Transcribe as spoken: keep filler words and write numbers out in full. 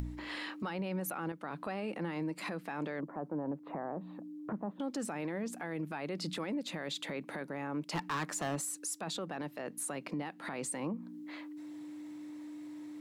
My name is Anna Brockway, and I am the co-founder and president of Cherish. Professional designers are invited to join the Cherish Trade Program to access special benefits like net pricing,